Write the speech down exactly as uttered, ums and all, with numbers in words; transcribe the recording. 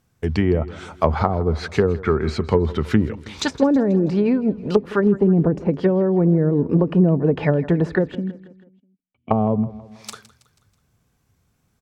idea of how this character is supposed to feel. Just wondering, do you look for anything in particular when you're looking over the character description? Um,